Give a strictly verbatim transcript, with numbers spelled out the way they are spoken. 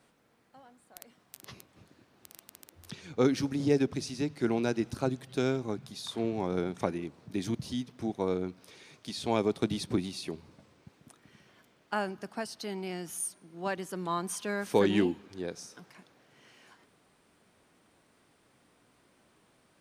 Euh, J'oubliais de préciser que l'on a des traducteurs qui sont, euh, enfin des, des outils pour, euh, qui sont à votre disposition. Um, the question is, what is a monster for, for you? Me? Yes. Okay.